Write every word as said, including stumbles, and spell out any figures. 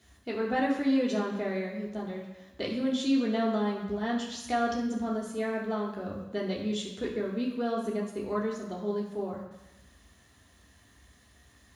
It were better for you, John Ferrier, he thundered, that you and she were now lying blanched skeletons upon the Sierra Blanco, than that you should put your weak wills against the orders of the Holy Four.